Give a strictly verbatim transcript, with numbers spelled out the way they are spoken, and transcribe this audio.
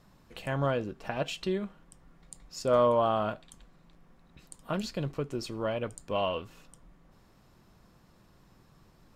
the camera is attached to. So uh, I'm just going to put this right above.